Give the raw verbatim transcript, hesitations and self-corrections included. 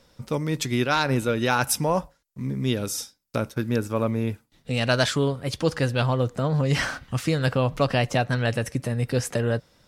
nem tudom, mi csak így ránézel, hogy játszma, mi, mi az? Tehát, hogy mi ez valami... Igen, ráadásul egy podcastben hallottam, hogy a filmnek a plakátját nem lehetett kitenni közterület.